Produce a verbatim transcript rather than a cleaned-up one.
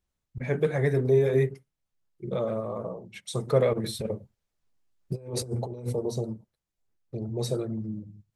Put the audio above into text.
بحب الحاجات اللي هي ايه، آه مش مسكرة أوي الصراحة، زي مثلا الكنافة مثلا، أو مثلا